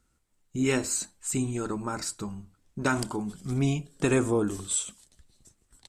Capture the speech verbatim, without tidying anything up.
Jes, sinjoro Marston, dankon, mi tre volus.